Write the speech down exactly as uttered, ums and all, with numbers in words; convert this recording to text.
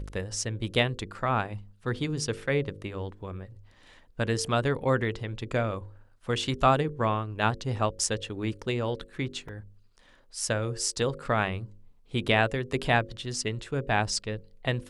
this and began to cry, for he was afraid of the old woman. But his mother ordered him to go, for she thought it wrong not to help such a weakly old creature. So, still crying, he gathered the cabbages into a basket and